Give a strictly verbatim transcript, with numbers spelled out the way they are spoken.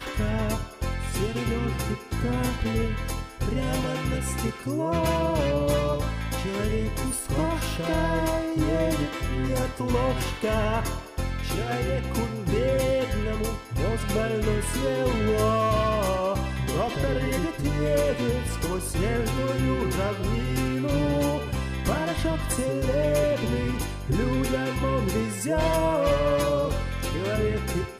Так, сердечки капли прямо на стекло. Человеку с кошкой едет неотложка. Человеку бедному мозг больной свело. Доктор едет, едет сквозь снежную равнину. Порошок целебный людям он везет. Человек и